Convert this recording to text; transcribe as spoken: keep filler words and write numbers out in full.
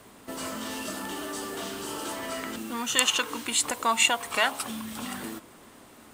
Muszę jeszcze kupić taką siatkę,